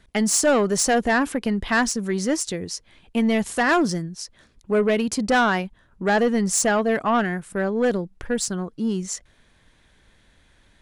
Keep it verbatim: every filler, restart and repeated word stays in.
And so the South African passive resistors, in their thousands, were ready to die rather than sell their honor for a little personal ease.